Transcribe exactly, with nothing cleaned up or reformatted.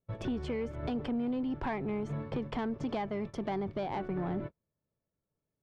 teachers, and community partners could come together to benefit everyone.